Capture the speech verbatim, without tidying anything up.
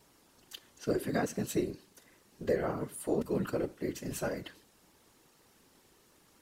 So if you guys can see, there are four gold color plates inside.